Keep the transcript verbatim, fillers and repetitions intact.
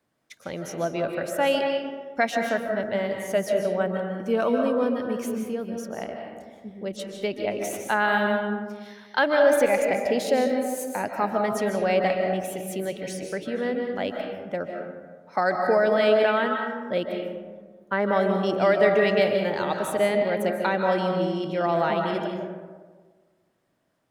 She claims to love you at first sight, pressure for commitment, says you're the one that, the only one that makes them feel this way, which big yikes. Um, unrealistic expectations, uh, compliments you in a way that makes it seem like you're superhuman, like they're hardcore laying it on, like I'm all you need, or they're doing it in the opposite end where it's like I'm all you need, you're all I need.